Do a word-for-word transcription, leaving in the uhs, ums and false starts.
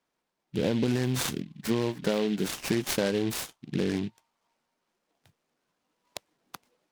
The ambulance drove down the street, sirens blaring.